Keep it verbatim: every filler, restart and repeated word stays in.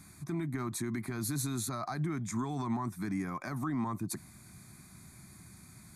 them to go to because this is, uh, I do a drill of the month video. Every month it's a